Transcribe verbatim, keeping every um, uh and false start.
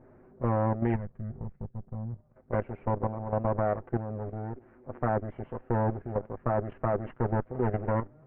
a méretű oszlopoton. Elsősorban, ahol a madár különböző a fázis és a föld, illetve a fázis-fázis között rövidre